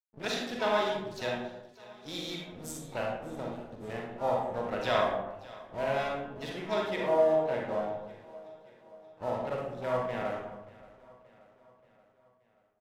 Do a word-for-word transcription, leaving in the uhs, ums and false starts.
Weź czytała i idźcie. I te, o, dobra, działa. E, jeżeli chodzi o tego... O, teraz działa w miarę.